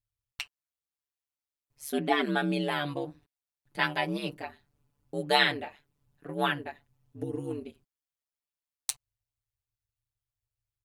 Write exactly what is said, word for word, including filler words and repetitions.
Sudan ma Milambo, Tanganyika, Uganda, Rwanda, Burundi.